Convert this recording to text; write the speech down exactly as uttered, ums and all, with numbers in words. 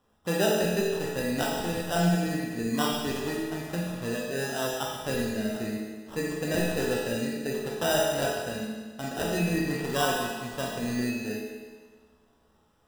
تدرس في المعهد الأمريكي للمعهد والتنسيق الأحسن في السنة الثانية في القطاع الأحسن and other movement arises from something in music.